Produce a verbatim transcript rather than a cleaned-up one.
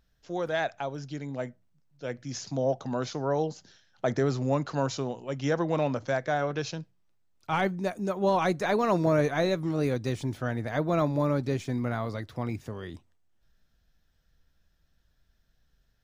for that, I was getting like like these small commercial roles. Like there was one commercial. Like you ever went on the Fat Guy audition? I've no, well, I, I went on one. I haven't really auditioned for anything. I went on one audition when I was like twenty-three.